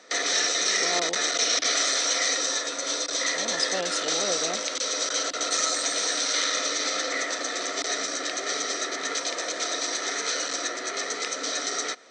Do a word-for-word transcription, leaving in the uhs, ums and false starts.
Whoa. I almost fell into the water there.